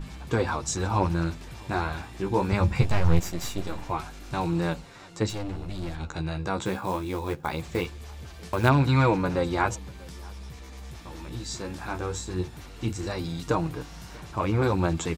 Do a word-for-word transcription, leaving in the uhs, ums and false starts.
对好之后呢，那如果没有佩戴维持器的话，那我们的这些努力啊，可能到最后又会白费。哦，那因为我们的牙齿，我们一生它都是一直在移动的。哦，因为我们嘴